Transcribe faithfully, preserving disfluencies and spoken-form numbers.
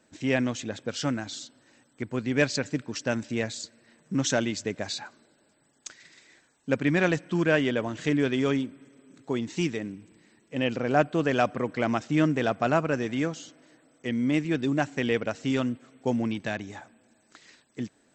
ancianos y las personas que por diversas circunstancias no salís de casa. La primera lectura y el Evangelio de hoy coinciden en el relato de la proclamación de la palabra de Dios en medio de una celebración comunitaria. El